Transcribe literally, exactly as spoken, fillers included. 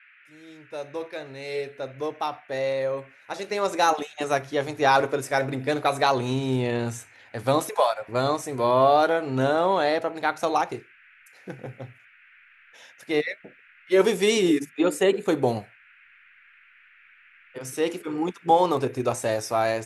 Tinta, dou caneta, dou papel. A gente tem umas galinhas aqui, a gente abre para eles ficarem brincando com as galinhas. É, vão-se embora, vão-se embora. Não é para brincar com o celular aqui. Porque eu vivi isso, e eu sei que foi bom. Eu sei que foi muito bom não ter tido acesso a